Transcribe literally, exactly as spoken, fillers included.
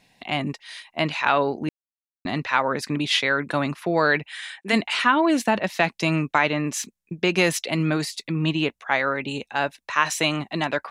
and and how leadership and power is going to be shared going forward, then how is that affecting Biden's biggest and most immediate priority of passing another